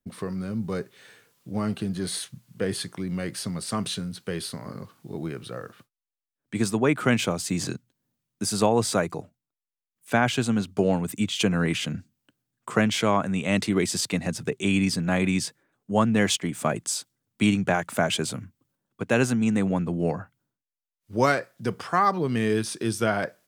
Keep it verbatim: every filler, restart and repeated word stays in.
from them, but one can just basically make some assumptions based on what we observe. Because the way Crenshaw sees it, this is all a cycle. Fascism is born with each generation. Crenshaw and the anti-racist skinheads of the eighties and nineties won their street fights, beating back fascism. But that doesn't mean they won the war. What the problem is, is that